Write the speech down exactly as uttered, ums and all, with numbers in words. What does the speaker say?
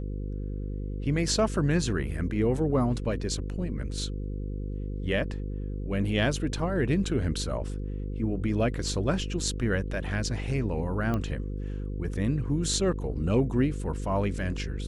He may suffer misery and be overwhelmed by disappointments. Yet, when he has retired into himself, he will be like a celestial spirit that has a halo around him, within whose circle no grief or folly ventures.